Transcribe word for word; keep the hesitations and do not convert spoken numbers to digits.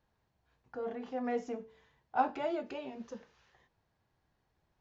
Corrígeme si... Ok, ok, entonces...